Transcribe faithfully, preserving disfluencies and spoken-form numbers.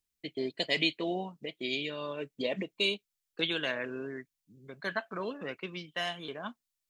thì chị có thể đi tour để chị, ờ, giảm được cái, kiểu như là, những cái rắc rối về cái visa gì đó.